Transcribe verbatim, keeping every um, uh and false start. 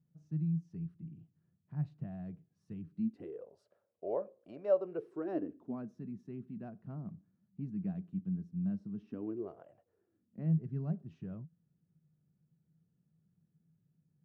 City Safety. Hashtag Safety Tales. Or email them to Fred at quad city safety dot com. He's the guy keeping this mess of a show in line. And if you like the show,